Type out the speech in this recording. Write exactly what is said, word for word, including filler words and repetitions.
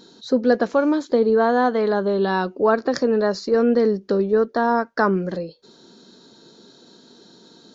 Su plataforma es derivada de la de la cuarta generación del Toyota Camry.